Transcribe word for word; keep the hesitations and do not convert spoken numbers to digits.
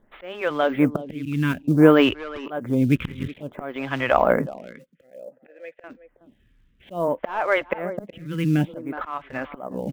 saying you're luxury, but you're not really luxury because you're still charging one hundred dollars. Does it make sense? So that right there can really mess up your confidence level.